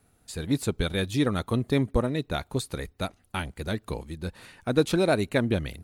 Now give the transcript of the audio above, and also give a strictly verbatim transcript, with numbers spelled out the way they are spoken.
servizio per reagire a una contemporaneità costretta, anche dal Covid, ad accelerare i cambiamenti